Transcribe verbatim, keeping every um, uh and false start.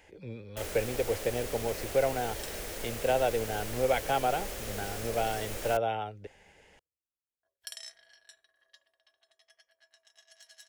Nos permite pues tener como si fuera una entrada de una nueva cámara, una nueva entrada de